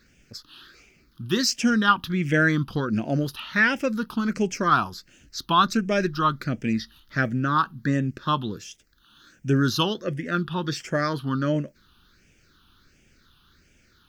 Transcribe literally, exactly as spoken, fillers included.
This turned out to be very important. Almost half of the clinical trials sponsored by the drug companies have not been published. The result of the unpublished trials were known